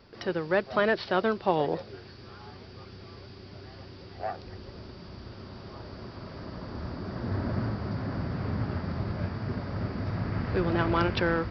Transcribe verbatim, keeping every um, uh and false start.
to the red planet's southern pole. We will now monitor